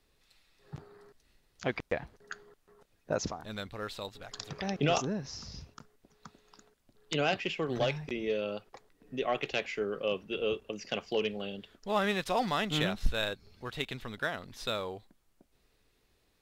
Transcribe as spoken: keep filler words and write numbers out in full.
Okay. That's fine. And then put ourselves back into the You know, is this? You know, I actually sort of okay. like the uh, the architecture of the uh, of this kind of floating land. Well, I mean, it's all mine shafts mm-hmm. that were taken from the ground, so